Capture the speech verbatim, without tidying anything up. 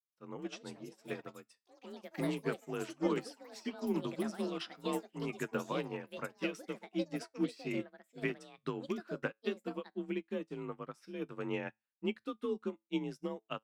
Научно ей следовать. Книга Flash Boys в секунду вызвала шквал негодования, протестов и дискуссий, ведь до выхода этого увлекательного расследования никто толком и не знал о